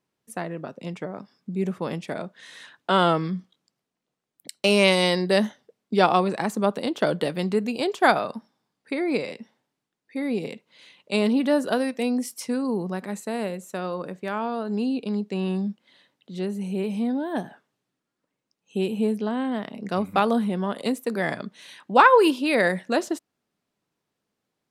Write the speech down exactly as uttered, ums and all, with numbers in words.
Excited about the intro. Beautiful intro. Um, and y'all always ask about the intro. Devin did the intro. Period. Period. And he does other things too, like I said. So if y'all need anything, just hit him up. Hit his line. Go mm-hmm. follow him on Instagram. While we here, let's just